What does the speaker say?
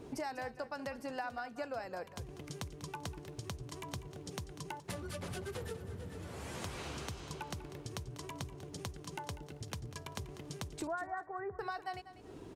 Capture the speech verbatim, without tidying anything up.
Alert તો પંદર જિલ્લામાં યલો એલર્ટ. ચુવાડિયા કોળી સમાજના